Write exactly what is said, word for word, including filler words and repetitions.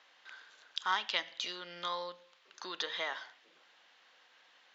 I can't do no good here.